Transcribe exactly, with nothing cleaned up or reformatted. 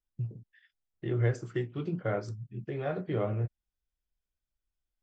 E o resto feito tudo em casa. Não tem nada pior, né?